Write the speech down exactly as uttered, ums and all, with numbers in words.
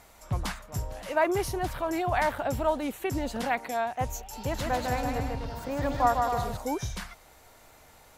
Wij missen het gewoon heel erg, vooral die fitnessrekken. Het dichtstbijzijnde Freedom Park is in Goes.